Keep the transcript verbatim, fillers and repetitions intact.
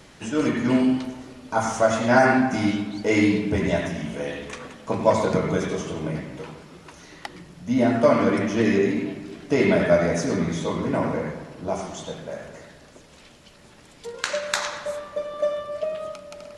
Questioni più affascinanti e impegnative composte per questo strumento di Antonio Riggeri, tema e variazioni di sol minore, la Fürstenberg.